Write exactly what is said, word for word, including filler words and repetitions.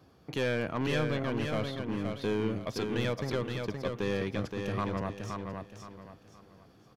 Ja, men jag tänker ungefär som du, alltså, men jag tänker också typ att det är ganska mycket handlar om att